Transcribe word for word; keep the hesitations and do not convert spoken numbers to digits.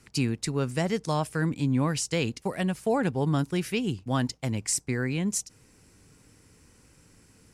you to a vetted law firm in your state for an affordable monthly fee. Want an experienced